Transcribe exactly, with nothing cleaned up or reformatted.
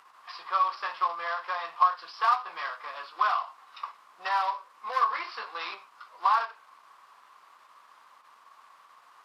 Mexico, Central America, and parts of South America as well. Now, more recently, a lot of